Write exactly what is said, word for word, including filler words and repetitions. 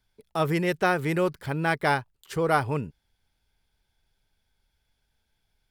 अभिनेता विनोद खन्नाका छोरा हुन्।